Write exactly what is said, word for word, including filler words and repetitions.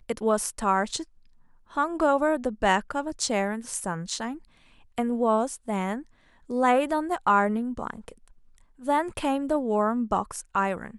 It was starched, hung over the back of a chair in the sunshine, and was then laid on the ironing blanket. Then came the warm box iron.